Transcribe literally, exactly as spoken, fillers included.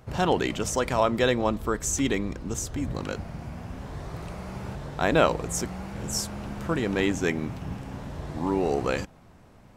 penalty, just like how I'm getting one for exceeding the speed limit. I know, it's a, it's a pretty amazing rule they